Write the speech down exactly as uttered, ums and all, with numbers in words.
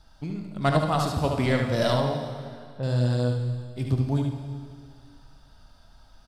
Maar nogmaals, ik probeer wel... Uh, ik bemoei